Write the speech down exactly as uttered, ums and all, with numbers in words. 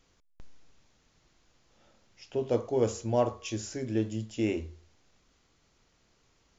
что такое смарт часы для детей